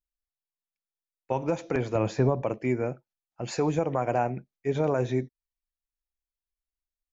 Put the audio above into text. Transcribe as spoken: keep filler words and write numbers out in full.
Poc després de la seva partida, el seu germà gran és elegit.